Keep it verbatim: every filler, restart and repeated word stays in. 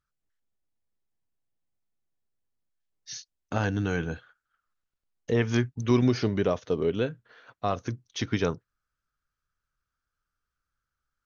Aynen öyle. Evde durmuşum bir hafta böyle. Artık çıkacaksın.